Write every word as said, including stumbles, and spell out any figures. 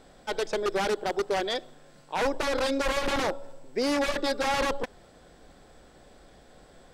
అధ్యక్ష మీ ద్వారా ప్రభుత్వాన్ని ఔటర్ రింగ్ రోడ్డును బీఓటీ ద్వారా